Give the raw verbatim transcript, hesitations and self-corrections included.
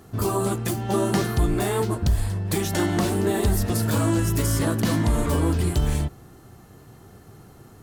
Кого ти поверху неба, ти ж до мене спускалась десятками років.